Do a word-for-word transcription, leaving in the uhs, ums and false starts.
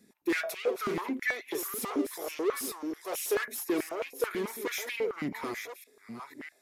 Der tote Munkel ist so groß, dass selbst der Meuterin verschwinden kann.